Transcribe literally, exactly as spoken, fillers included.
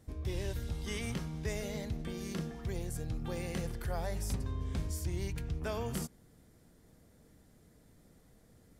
If ye then be risen with Christ, seek those